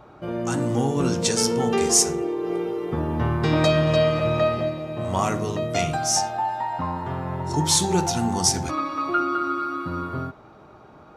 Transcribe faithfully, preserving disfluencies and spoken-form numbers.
अनमोल जज्बों के संग marble paints खूबसूरत रंगों से भरे